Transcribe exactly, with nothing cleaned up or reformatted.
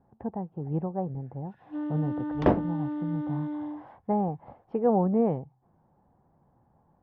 토닥의 위로가 있는데요. 오늘도 그랬던 것 같습니다. 네, 지금 오늘